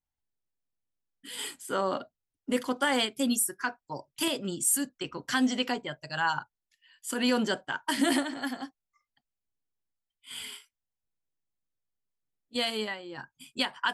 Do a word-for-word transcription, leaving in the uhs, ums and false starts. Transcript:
そう。で、答え、テニス、カッコ、テニスってこう漢字で書いてあったから、それ読んじゃった。いやいやいや。いや、あ、